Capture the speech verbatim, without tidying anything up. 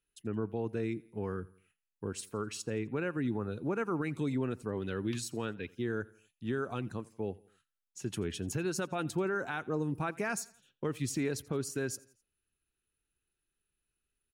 memorable date or worst first date, whatever you want to, whatever wrinkle you want to throw in there. We just wanted to hear your uncomfortable situations. Hit us up on Twitter at Relevant Podcast, or if you see us post this